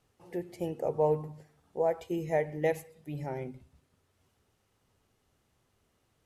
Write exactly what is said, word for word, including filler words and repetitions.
to think about what he had left behind.